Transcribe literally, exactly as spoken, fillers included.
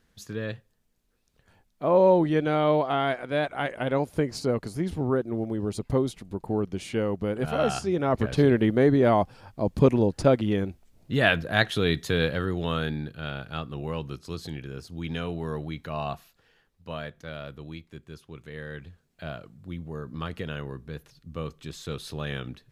today? Oh, you know, I that I, I don't think so, because these were written when we were supposed to record the show. But if uh, I see an opportunity, gotcha. maybe I'll I'll put a little tuggy in. Yeah, actually, to everyone uh, out in the world that's listening to this, we know we're a week off, but uh, the week that this would have aired, uh, we were Mike and I were both both just so slammed